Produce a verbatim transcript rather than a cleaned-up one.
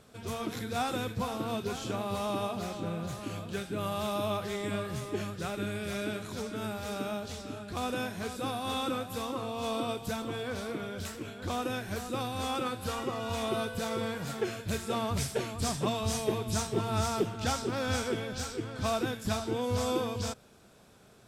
دختر پادشاه گداییه در خونش کار هزار تا تمه کار هزار تا تمه هزار تا تمه کمه کار تموم